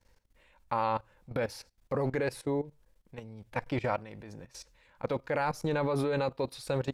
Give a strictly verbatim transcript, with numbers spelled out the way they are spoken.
A bez progresu není taky žádný biznis. A to krásně navazuje na to, co jsem